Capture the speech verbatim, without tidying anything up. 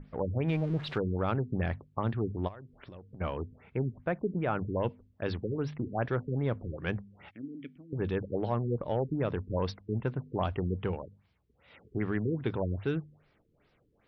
that were hanging on a string around his neck onto his large sloped nose, inspected the envelope as well as the address on the apartment, and then deposited along with all the other posts into the slot in the door. He removed the glasses,